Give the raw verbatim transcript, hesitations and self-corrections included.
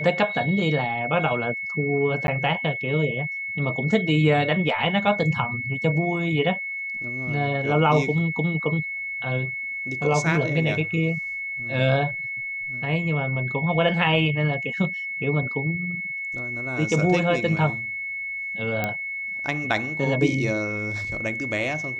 tới cấp tỉnh đi là bắt đầu là thua tan tác rồi, kiểu vậy á. Nhưng mà cũng thích đi ờ, đánh giải, nó có tinh thần thì cho vui vậy đó. Đúng rồi, Nên lâu kiểu lâu đi cũng cũng cũng ờ, đi lâu cọ lâu cũng sát lượm ấy cái nhỉ. này cái kia. Ừ. ờ Ừ. Đấy, nhưng mà mình cũng không có đánh hay nên là kiểu kiểu mình cũng Rồi nó đi là cho sở vui thích thôi, mình tinh thần. mà. ừ. Anh đánh Nên có là bị bây ờ, kiểu đánh từ bé xong